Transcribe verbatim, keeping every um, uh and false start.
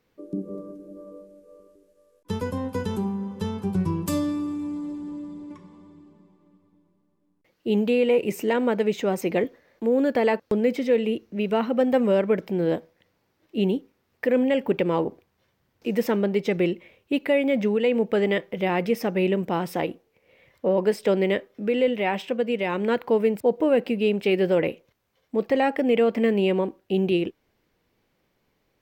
ഇന്ത്യയിലെ ഇസ്ലാം മതവിശ്വാസികൾ മൂന്ന് തലാഖ് ഒന്നിച്ചു ചൊല്ലി വിവാഹബന്ധം വേർപെടുത്തുന്നത് ഇനി ക്രിമിനൽ കുറ്റമാകും. ഇത് സംബന്ധിച്ച ബിൽ ഇക്കഴിഞ്ഞ ജൂലൈ മുപ്പതിന് രാജ്യസഭയിലും പാസായി. ഓഗസ്റ്റ് ഒന്നിന് ബില്ലിൽ രാഷ്ട്രപതി രാംനാഥ് കോവിന്ദ് ഒപ്പുവെക്കുകയും ചെയ്തതോടെ മുത്തലാഖ് നിരോധന നിയമം ഇന്ത്യയിൽ